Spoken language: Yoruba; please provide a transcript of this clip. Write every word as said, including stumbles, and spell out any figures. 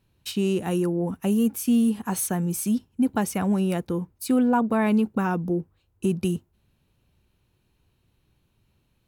ṣe àyẹ̀wò ayé tí a sàmì sí nípasẹ̀ àwọn ìyàtọ̀ tí ó lágbára nípa ààbò èdè.